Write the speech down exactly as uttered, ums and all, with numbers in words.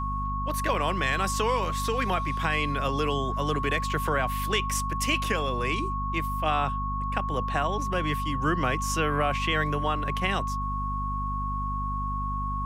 What's going on, man? I saw saw we might be paying a little a little bit extra for our flicks, particularly if uh, a couple of pals, maybe a few roommates, are uh, sharing the one account.